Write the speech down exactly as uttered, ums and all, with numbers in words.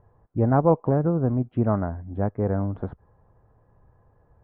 Hi anava el clero de mig Girona, ja que eren uns espanyols.